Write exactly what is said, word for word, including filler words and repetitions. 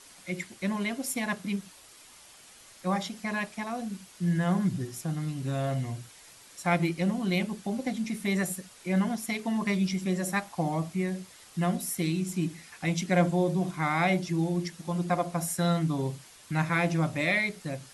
É, tipo, eu não lembro se era a prim... Eu acho que era aquela Nanda, se eu não me engano. Sabe? Eu não lembro como que a gente fez essa. Eu não sei como que a gente fez essa cópia. Não sei se a gente gravou do rádio ou, tipo, quando tava passando na rádio aberta.